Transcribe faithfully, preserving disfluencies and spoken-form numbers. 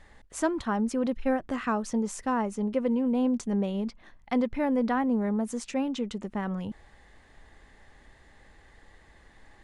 Sometimes he would appear at the house in disguise and give a new name to the maid, and appear in the dining room as a stranger to the family.